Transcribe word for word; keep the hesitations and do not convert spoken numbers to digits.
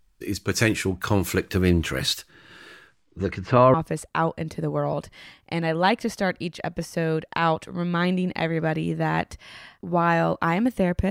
is potential conflict of interest. The Qatar office out into the world. And I like to start each episode out reminding everybody that while I am a therapist,